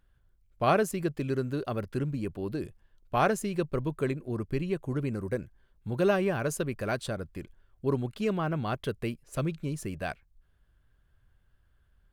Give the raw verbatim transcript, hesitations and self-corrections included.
பாரசீகத்திலிருந்து அவர் திரும்பியபோது, பாரசீகப் பிரபுக்களின் ஒரு பெரிய குழுவினருடன் முகலாய அரசவை கலாச்சாரத்தில் ஒரு முக்கியமான மாற்றத்தை சமிக்ஞை செய்தார்.